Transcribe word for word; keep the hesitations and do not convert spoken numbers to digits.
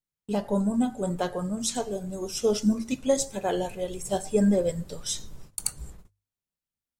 La comuna cuenta con un salón de usos múltiples para la realización de eventos.